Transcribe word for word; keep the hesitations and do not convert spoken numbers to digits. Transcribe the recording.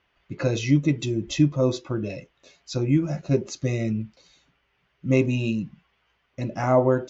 because you could do two posts per day. So you could spend maybe an hour